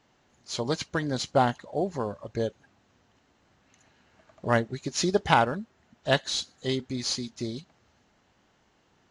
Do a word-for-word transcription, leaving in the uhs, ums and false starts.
So let's bring this back over a bit. All right, we can see the pattern, X, A, B, C, D.